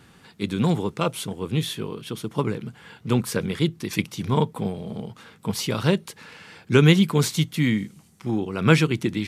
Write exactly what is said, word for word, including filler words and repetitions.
Et de nombreux papes sont revenus sur, sur ce problème. Donc ça mérite effectivement qu'on, qu'on s'y arrête. L'homélie constitue, pour la majorité des